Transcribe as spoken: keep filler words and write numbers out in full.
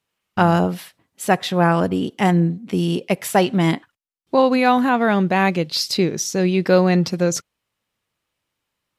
of sexuality and the excitement. Well, we all have our own baggage too. So you go into those